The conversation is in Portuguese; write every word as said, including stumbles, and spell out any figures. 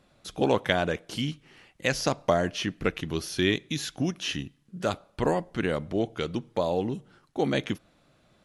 Vou colocar aqui essa parte para que você escute da própria boca do Paulo como é que